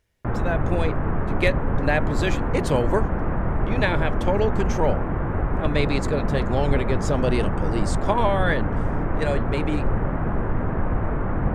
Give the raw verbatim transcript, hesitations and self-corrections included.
To that point, to get in that position, it's over. You now have total control. Now, maybe it's going to take longer to get somebody in a police car, and, you know, maybe